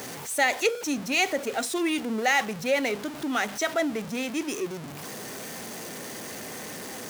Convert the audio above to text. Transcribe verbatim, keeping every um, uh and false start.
sa ƴetti jeetati a sowi ɗum laabi jeenayi tottuma caɓande jeeɗiɗi e ɗiɗi